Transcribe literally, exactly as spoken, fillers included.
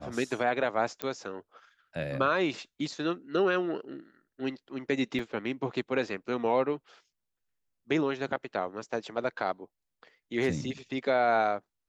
Também vai agravar a situação. É. Mas isso não, não é um, um, um impeditivo para mim, porque, por exemplo, eu moro bem longe da capital, numa cidade chamada Cabo. E o Sim. Recife fica